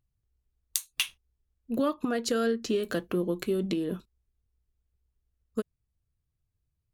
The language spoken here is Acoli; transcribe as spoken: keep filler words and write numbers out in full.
Gwok macol tye ka tuko ki odilo.